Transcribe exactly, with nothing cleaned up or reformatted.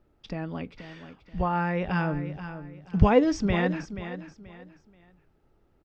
understand like, like why um, um why this man, why this man, why this man